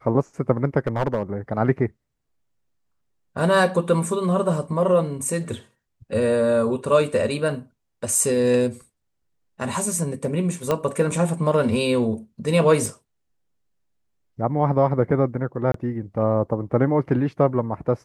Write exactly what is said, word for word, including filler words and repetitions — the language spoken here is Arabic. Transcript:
خلصت تمرينتك النهارده ولا ايه؟ كان عليك ايه؟ انا كنت المفروض النهارده هتمرن صدر آه وتراي تقريبا. بس آه انا حاسس ان التمرين مش مظبط كده، مش عارف اتمرن ايه والدنيا بايظه. يا عم واحده واحده كده الدنيا كلها هتيجي. انت طب انت ليه ما قلتليش؟ طب لما احتست.